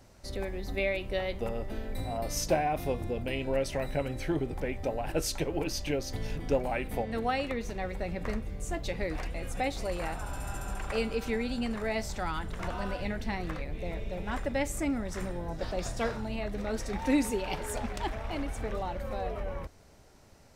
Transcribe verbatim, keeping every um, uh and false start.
Steward was very good. The uh, staff of the main restaurant coming through with the baked Alaska was just delightful. The waiters and everything have been such a hoot, especially uh, and if you're eating in the restaurant when they entertain you. They're, they're not the best singers in the world, but they certainly have the most enthusiasm, and it's been a lot of fun.